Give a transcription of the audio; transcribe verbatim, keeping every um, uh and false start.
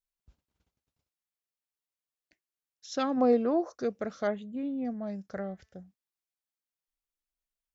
самое легкое прохождение майнкрафта